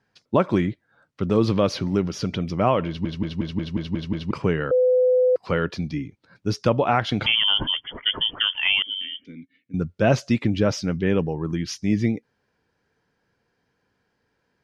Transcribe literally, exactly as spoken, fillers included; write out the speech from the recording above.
Luckily, for those of us who live with symptoms of allergies, whiz, whiz, whiz, whiz, whiz, whiz, whiz, Claire, Claritin D. This double action in the best decongestant available relieves sneezing